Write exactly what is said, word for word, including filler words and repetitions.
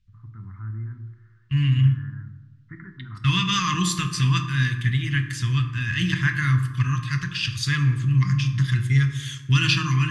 اتخطى المرحله دي. امم فكره ان العلاقات سواء بقى عروستك، سواء آه، كاريرك، سواء آه، اي حاجه في قرارات حياتك الشخصيه اللي المفروض ما حدش يتدخل فيها، ولا شرع ولا